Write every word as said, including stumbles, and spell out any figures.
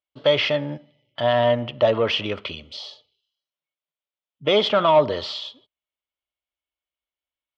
participation, and diversity of teams. Based on all this,